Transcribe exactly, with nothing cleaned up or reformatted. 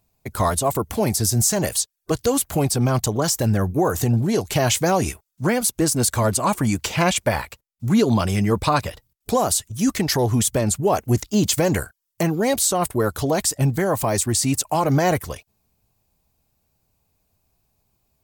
Cards offer points as incentives, but those points amount to less than their worth in real cash value. Ramps Business Cards offer you cash back, real money in your pocket. Plus, you control who spends what with each vendor. And Ramps software collects and verifies receipts automatically.